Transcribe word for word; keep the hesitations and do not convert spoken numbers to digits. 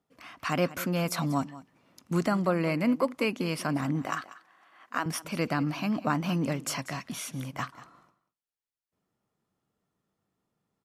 발해풍의 정원, 무당벌레는 꼭대기에서 난다. 암스테르담행 완행 열차가 있습니다.